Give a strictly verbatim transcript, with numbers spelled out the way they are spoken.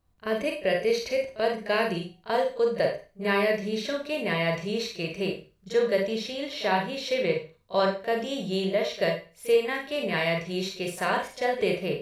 अधिक प्रतिष्ठित पद कादी अल-कुद्दत न्यायाधीशों के न्यायाधीश के थे, जो गतिशील शाही शिविर और कदी ये लश्कर सेना के न्यायाधीश के साथ चलते थे।